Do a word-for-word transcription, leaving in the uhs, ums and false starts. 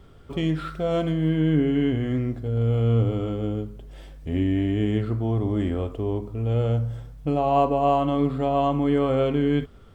Istenünket, és boruljatok le lábának zsámolya előtt,